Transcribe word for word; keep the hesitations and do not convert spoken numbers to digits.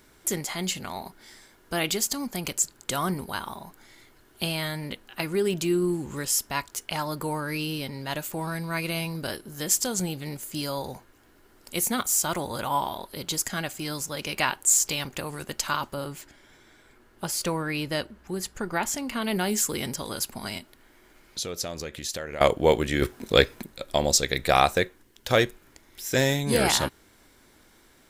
It's intentional, but I just don't think it's done well. And I really do respect allegory and metaphor in writing, but this doesn't even feel... It's not subtle at all. It just kind of feels like it got stamped over the top of a story that was progressing kind of nicely until this point. So it sounds like you started out, what would you, like, almost like a gothic type thing? Yeah. Or something?